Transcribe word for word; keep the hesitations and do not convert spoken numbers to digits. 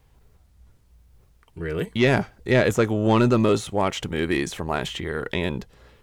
Really? Yeah. Yeah. It's like one of the most watched movies from last year. And